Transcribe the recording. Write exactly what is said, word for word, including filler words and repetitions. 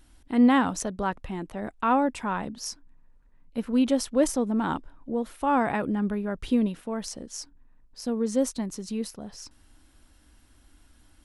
"And now," said Black Panther, "our tribes, if we just whistle them up, will far outnumber your puny forces, so resistance is useless."